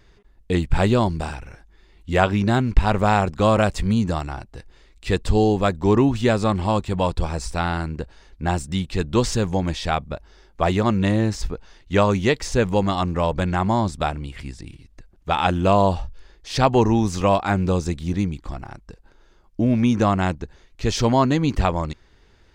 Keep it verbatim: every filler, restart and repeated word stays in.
ای پیامبر، یقیناً پروردگارت می‌داند که تو و گروهی از آنها که با تو هستند نزدیک دو سوم شب و یا نصف یا یک سوم آن را به نماز برمیخیزید و الله شب و روز را اندازه‌گیری می‌کند. او می‌داند که شما نمی‌توانید